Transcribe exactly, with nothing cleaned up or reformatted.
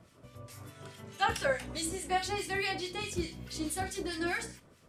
Doctor, Missus Berger is very agitated. She insulted the nurse.